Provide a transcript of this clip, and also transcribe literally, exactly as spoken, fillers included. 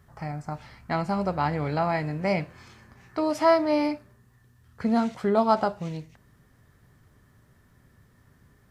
같아요. 그래서 영상도 많이 올라와 있는데 또 삶에 그냥 굴러가다 보니까